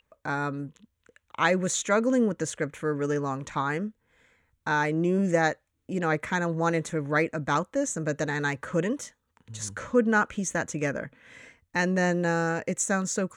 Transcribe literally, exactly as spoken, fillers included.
Um, I was struggling with the script for a really long time. I knew that, you know, I kind of wanted to write about this, and but then and I couldn't, just mm. could not piece that together. And then uh, it sounds so